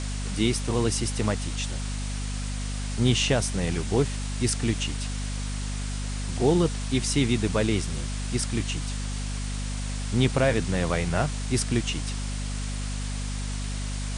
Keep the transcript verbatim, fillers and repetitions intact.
действовала систематично. Несчастная любовь – исключить. Голод и все виды болезней – исключить. Неправедная война – исключить.